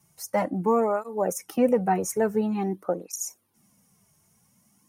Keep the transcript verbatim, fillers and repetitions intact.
that Boro was killed by Slovenian police.